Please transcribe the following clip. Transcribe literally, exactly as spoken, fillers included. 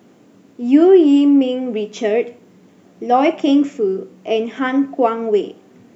Eu Yee Ming Richard Loy Keng Foo and Han Guangwei